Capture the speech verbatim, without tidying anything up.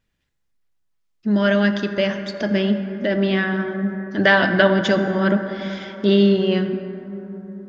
Moram aqui perto também da minha, da, da onde eu moro. E